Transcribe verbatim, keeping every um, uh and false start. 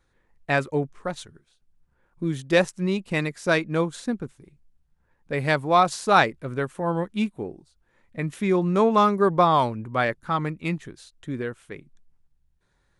as oppressors, whose destiny can excite no sympathy. They have lost sight of their former equals and feel no longer bound by a common interest to their fate.